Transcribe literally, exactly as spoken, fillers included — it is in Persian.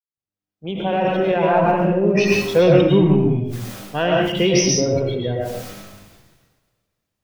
میپرد توی حرف موش چرا دروغ میگی؟ من کیسی باید بگیرم.